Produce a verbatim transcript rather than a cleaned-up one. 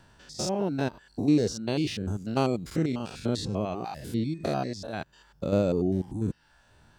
So uh, we as a nation have known pretty much most of our life. You guys, uh, uh,